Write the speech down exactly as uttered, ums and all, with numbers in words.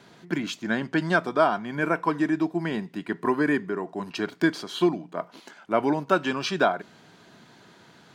Pristina è impegnata da anni nel raccogliere documenti che proverebbero con certezza assoluta la volontà genocidaria